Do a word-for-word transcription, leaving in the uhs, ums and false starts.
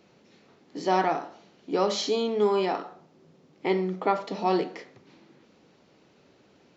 Zara Yoshinoya and Craftholic